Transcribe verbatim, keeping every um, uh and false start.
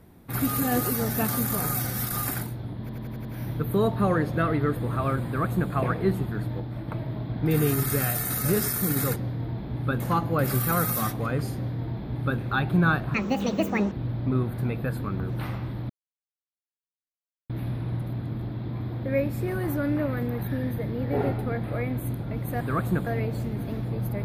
Because it goes back and forth. The flow of power is not reversible, however, the direction of power is reversible. Meaning that this can go but clockwise and counterclockwise, but I cannot have this make this one move to make this one move. The ratio is one to one, which means that neither the torque or acceleration is increased or